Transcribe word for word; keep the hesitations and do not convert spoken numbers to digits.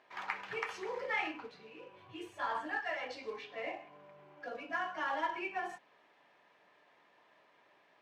ही चूक नाही तुझी, ही साजरं करायची गोष्ट आहे. कविता कालातीत असते.